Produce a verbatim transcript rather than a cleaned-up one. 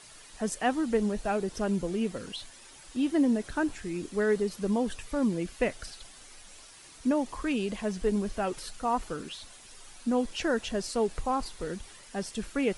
has ever been without its unbelievers, even in the country where it is the most firmly fixed. No creed has been without scoffers. No church has so prospered as to free